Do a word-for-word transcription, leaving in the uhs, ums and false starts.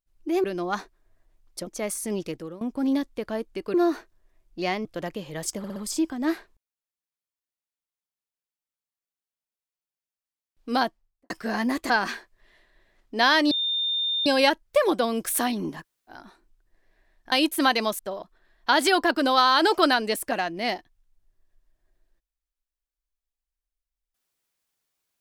でるのはちょっちゃしすぎて泥んこになって帰ってくるのやんとだけ減らしてほしいかな。まったくあなた何をやってもどんくさいんだ。あいつまでもすと恥をかくのはあの子なんですからね。